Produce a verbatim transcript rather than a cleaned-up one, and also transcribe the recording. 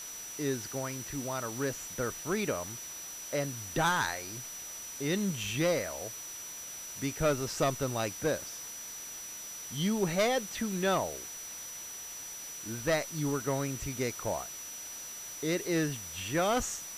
is going to want to risk their freedom and die in jail because of something like this. You had to know that you were going to get caught. It is just